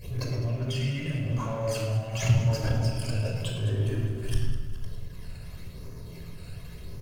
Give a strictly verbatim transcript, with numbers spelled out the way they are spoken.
Technology and how to